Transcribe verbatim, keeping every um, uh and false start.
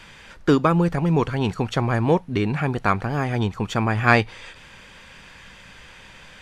Từ ba mươi tháng mười một năm hai nghìn không trăm hai mươi mốt đến hai mươi tám tháng hai năm hai nghìn không trăm hai mươi hai,